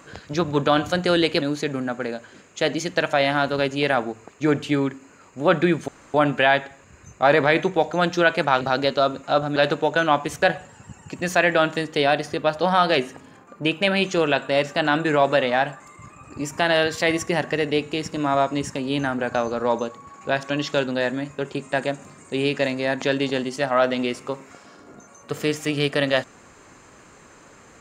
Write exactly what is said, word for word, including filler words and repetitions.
जो डॉनफन थे वो लेके उसे ढूंढना पड़ेगा। शायद इसी तरफ आया। हाँ तो गाइस ये रहा वो। यो dude what do you want brat. अरे भाई तू पोकेमॉन चुरा के भाग भाग गया तो अब अब हम तो पोकेमॉन वापस कर। कितने सारे डॉल्फिन्स थे यार इसके पास तो। हाँ गाइस देखने में ही चोर लगता है। इसका नाम भी रॉबर है यार। इसका शायद इसकी हरकतें देख के इसके माँ बाप ने इसका ये नाम रखा होगा रॉबर। तो एस्टोनिश कर दूंगा यार मैं तो ठीक ठाक है। तो यही करेंगे यार, जल्दी जल्दी से हरा देंगे इसको। तो फिर से यही करेंगे।